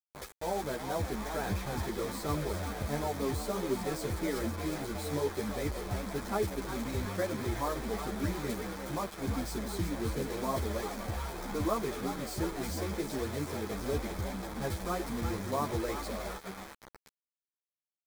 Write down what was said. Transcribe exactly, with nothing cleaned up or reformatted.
All that melted trash has to go somewhere, and although some would disappear in fumes of smoke and vapor, the type that would be incredibly harmful to breathe in, much would be subsumed within the lava lake. The rubbish wouldn't simply sink into an infinite oblivion, as frightening as lava lakes are.